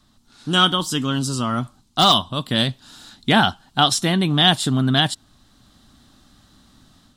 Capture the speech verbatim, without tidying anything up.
No, Dolph Ziggler and Cesaro. Oh, okay. Yeah, outstanding match, and when the match...